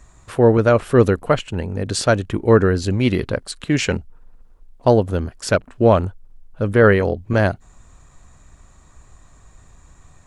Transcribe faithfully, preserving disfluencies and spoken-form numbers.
for without further questioning they decided to order his immediate execution, all of them except one, a very old man.